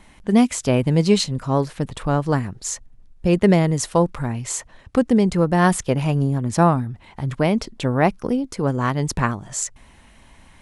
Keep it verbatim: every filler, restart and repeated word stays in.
The next day the magician called for the twelve lamps, paid the man his full price, put them into a basket hanging on his arm, and went directly to Aladdin's palace.